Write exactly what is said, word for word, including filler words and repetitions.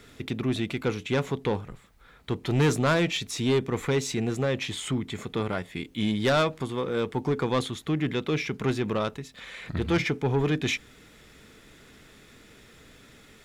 Такі друзі, які кажуть, я фотограф. Тобто не знаючи цієї професії, не знаючи суті фотографії. І я позв... покликав вас у студію для того, щоб розібратись, для того, щоб поговорити,